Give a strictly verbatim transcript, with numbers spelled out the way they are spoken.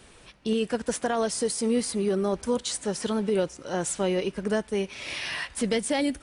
И как-то старалась все семью, семью, но творчество все равно берет э, свое. И когда ты тебя тянет